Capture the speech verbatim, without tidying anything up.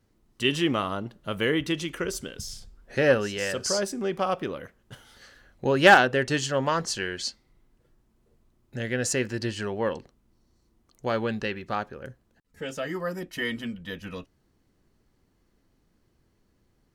Digimon, A Very Digi Christmas. Hell yes. Surprisingly popular. Well, yeah, they're digital monsters. They're going to save the digital world. Why wouldn't they be popular? Chris, are you aware they change into digital?